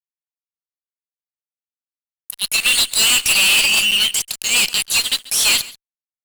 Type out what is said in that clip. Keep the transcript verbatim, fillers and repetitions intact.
Aunque no lo pueda creer, el nivel de estupidez. Aquí una mujer